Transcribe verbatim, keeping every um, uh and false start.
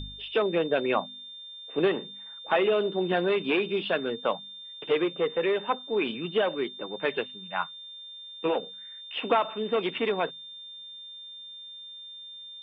추정된다며 군은 관련 동향을 예의주시하면서 대비태세를 확고히 유지하고 있다고 밝혔습니다. 또 추가 분석이 필요하다.